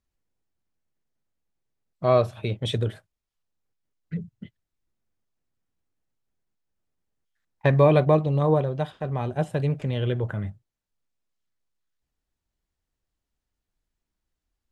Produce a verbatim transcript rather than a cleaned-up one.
اه صحيح، مش دولفين. احب اقول لك برضو ان هو لو دخل مع الاسد يمكن يغلبه كمان.